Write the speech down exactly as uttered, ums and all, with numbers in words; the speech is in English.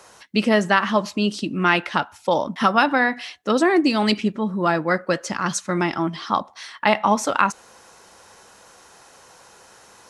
because that helps me keep my cup full. However, those aren't the only people who I work with to ask for my own help. I also ask